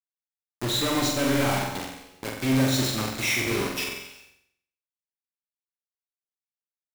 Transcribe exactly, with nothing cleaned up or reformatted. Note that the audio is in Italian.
Possiamo stare larghi, la pila si smaltisce veloce.